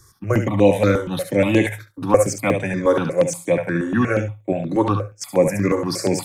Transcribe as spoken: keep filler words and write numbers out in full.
Мы продолжаем наш проект двадцать пятое января - двадцать пятое июля, полгода с Владимиром Высоцким.